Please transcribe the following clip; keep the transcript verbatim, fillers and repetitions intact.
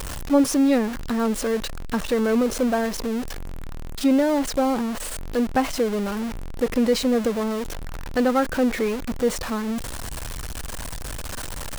"Monseigneur," I answered, after a moment's embarrassment, "you know as well as, and better than I, the condition of the world, and of our country at this time."